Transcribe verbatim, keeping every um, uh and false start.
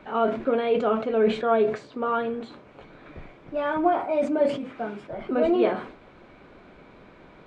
Our grenades, artillery strikes, mines. Yeah, and what is mostly for guns though. Most, yeah.